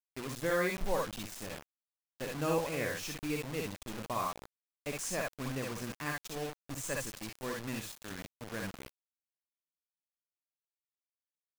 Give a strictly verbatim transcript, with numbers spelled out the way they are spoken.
It was very important, he said, that no air should be admitted to the body, except when there was an actual necessity for administering a remedy.